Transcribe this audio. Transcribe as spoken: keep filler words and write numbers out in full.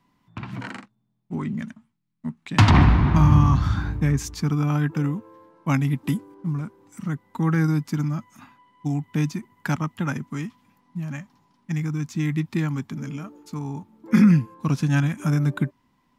ഓ ഇങ്ങനെ. Okay guys, ചെറുതായിട്ടൊരു പണി കിട്ടി. നമ്മൾ റെക്കോർഡ് ചെയ്ത് വെച്ചിരുന്ന ഫൂട്ടേജ് കറപ്റ്റഡായിപ്പോയി. ഞാൻ എനിക്കത് വെച്ച് എഡിറ്റ് ചെയ്യാൻ പറ്റുന്നില്ല. സോ കുറച്ച് ഞാൻ അതിൽ നിന്ന്